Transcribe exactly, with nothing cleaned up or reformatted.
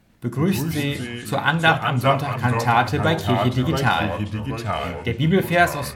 Begrüßt Sie zur Andacht am Sonntag Kantate bei Kirche Digital. Der Bibelvers aus